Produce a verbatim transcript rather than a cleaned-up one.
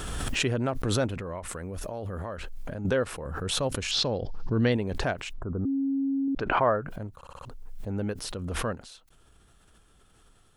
She had not presented her offering with all her heart, and therefore her selfish soul, remaining attached to the it hard and cold in the midst of the furnace.